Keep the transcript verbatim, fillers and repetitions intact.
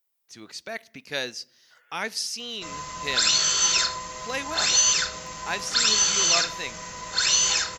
to expect because I've seen him play well. I've seen him do a lot of things.